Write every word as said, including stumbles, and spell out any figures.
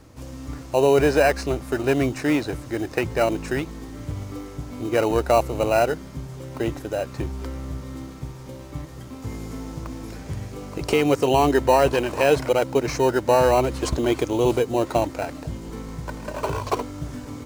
Although it is excellent for limbing trees, if you're going to take down a tree, you got to work off of a ladder, great for that too. It came with a longer bar than it has, but I put a shorter bar on it just to make it a little bit more compact.